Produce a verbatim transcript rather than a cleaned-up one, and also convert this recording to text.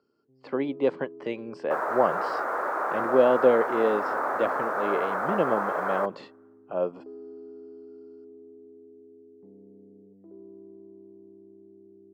three different things at once. And while there is definitely a minimum amount of